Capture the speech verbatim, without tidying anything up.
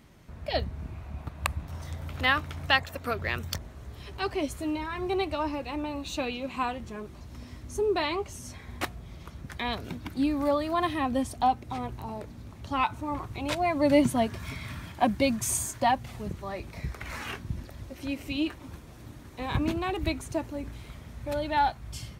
Good. Now, back to the program. Okay, so now I'm gonna go ahead and I'm gonna show you how to jump some banks. Um, you really want to have this up on a platform or anywhere where there's like a big step with like a few feet. Uh, I mean, not a big step, like really about